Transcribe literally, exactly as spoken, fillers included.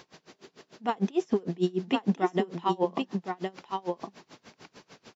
But this would be Big Brother power. Big Brother power.